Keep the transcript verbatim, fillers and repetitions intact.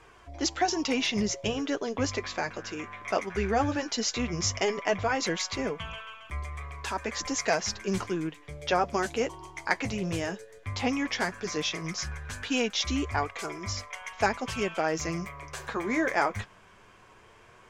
This presentation is aimed at linguistics faculty, but will be relevant to students and advisors too. Topics discussed include job market, academia, tenure track positions, P H D outcomes, faculty advising, career outcomes,